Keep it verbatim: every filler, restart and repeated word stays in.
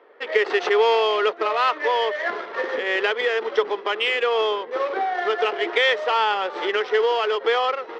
Que se llevó los trabajos, eh, la vida de muchos compañeros, nuestras riquezas y nos llevó a lo peor.